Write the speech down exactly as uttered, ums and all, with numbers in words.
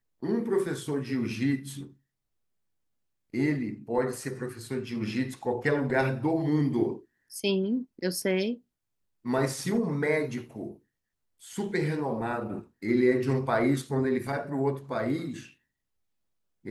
Um professor de jiu-jitsu, ele pode ser professor de jiu-jitsu em qualquer lugar do mundo. Sim, eu sei. Mas se um médico super renomado, ele é de um país, quando ele vai para o outro país,